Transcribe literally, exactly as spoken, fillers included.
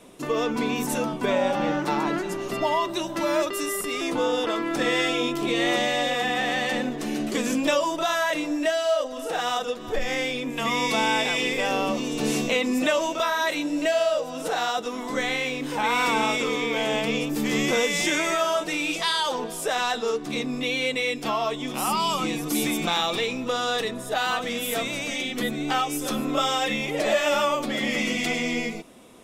For me to bear it, I just want the world to see what I'm thinking. Cause nobody knows how the pain nobody feels. And nobody knows how the rain feels. Cause you're on the outside looking in, and all you all see is me see. smiling, but inside me I'm screaming out, somebody help me.